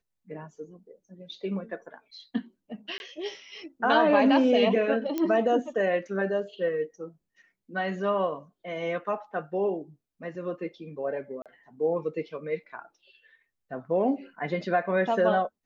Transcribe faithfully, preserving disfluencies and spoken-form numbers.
Graças a Deus, a gente tem muita coragem. Não, Ai, vai amiga, dar certo. Vai dar certo, vai dar certo. Mas, ó, é, o papo tá bom, mas eu vou ter que ir embora agora, tá bom? Eu vou ter que ir ao mercado, tá bom? A gente vai conversando tá